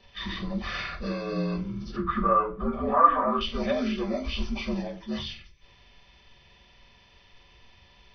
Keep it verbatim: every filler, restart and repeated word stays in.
Euh, et puis bah, bon courage en espérant évidemment que ça fonctionnera. Merci.